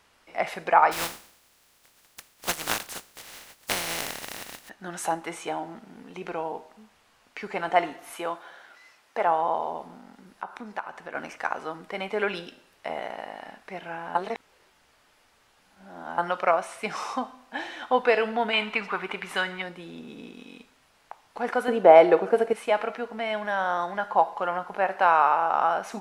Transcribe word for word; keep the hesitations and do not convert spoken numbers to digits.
è febbraio, quasi marzo, eh, nonostante sia un libro più che natalizio, però appuntatevelo nel caso, tenetelo lì eh, per l'anno prossimo o per un momento in cui avete bisogno di qualcosa di bello, qualcosa che sia proprio come una, una coccola, una coperta su